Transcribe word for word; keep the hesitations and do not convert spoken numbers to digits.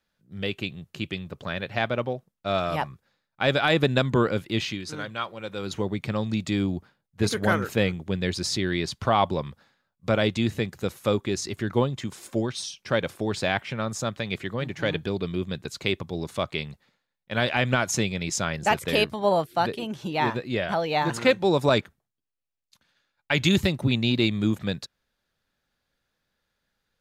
making keeping the planet habitable. Um, yep. I have I have a number of issues, mm. and I'm not one of those where we can only do this one kind of... thing when there's a serious problem. But I do think the focus, if you're going to force, try to force action on something, if you're going to try mm-hmm. to build a movement that's capable of fucking, and I, I'm not seeing any signs that's that capable of fucking, th- yeah, th- yeah, hell yeah, it's mm-hmm. capable of like. I do think we need a movement